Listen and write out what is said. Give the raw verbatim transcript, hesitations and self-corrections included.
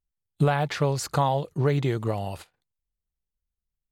Lateral skull radiograph.